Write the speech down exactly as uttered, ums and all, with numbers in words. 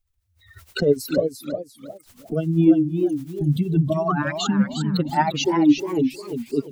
Because when you, you do the ball action, you can actually